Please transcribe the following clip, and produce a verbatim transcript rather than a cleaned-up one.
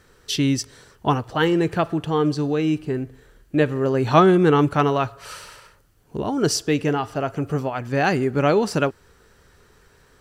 She's on a plane a couple times a week and never really home. And I'm kind of like, well, I want to speak enough that I can provide value, but I also don't.